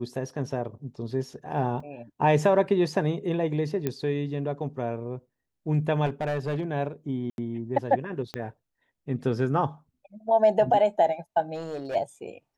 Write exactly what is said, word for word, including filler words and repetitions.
gusta descansar. Entonces, a, Eh, a esa hora que ellos están en, en la iglesia, yo estoy yendo a comprar un tamal para desayunar y desayunando, o sea, entonces no. Un momento para estar en familia, sí.